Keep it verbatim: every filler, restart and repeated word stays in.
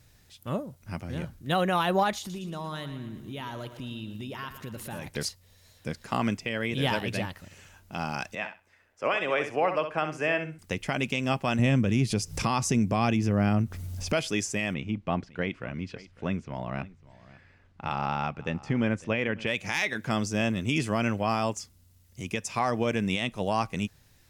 Oh, how about yeah. you? No, no, I watched the non, yeah, like the the after the fact. Like there's, there's commentary, there's yeah, everything. Exactly. Uh, yeah. So anyways, Wardlow comes in. They try to gang up on him, but he's just tossing bodies around, especially Sammy. He bumps great for him. He just flings them all around. Uh, but then two minutes later, Jake Hager comes in, and he's running wild. He gets Harwood in the ankle lock, and he